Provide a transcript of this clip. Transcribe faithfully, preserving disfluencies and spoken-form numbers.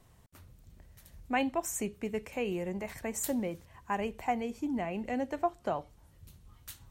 Mae'n bosib bydd y ceir yn dechrau symud ar eu pen eu hunain yn y dyfodol.